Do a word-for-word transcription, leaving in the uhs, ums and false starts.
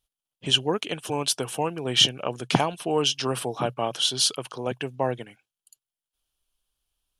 His work influenced the formulation of the Calmfors-Driffill hypothesis of collective bargaining.